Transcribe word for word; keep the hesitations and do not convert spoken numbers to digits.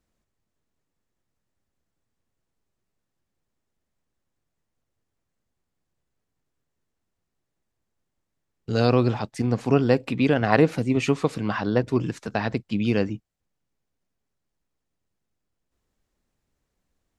لا يا راجل، حاطين نافورة اللي هي الكبيرة، أنا عارفها دي، بشوفها في المحلات والافتتاحات الكبيرة دي.